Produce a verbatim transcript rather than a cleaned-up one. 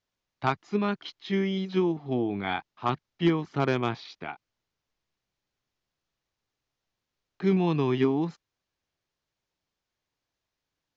竜巻注意情報が発表されました。雲の様子